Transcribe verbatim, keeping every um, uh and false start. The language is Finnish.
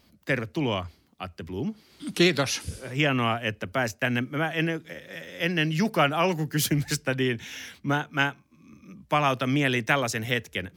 tervetuloa Atte Blom. Kiitos. Hienoa, että pääsit tänne. Mä ennen, ennen Jukan alkukysymystä, niin mä, mä palautan mieliin tällaisen hetken.